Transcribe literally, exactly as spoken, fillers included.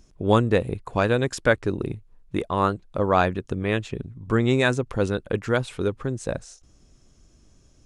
One day, quite unexpectedly, the aunt arrived at the mansion, bringing as a present a dress for the princess.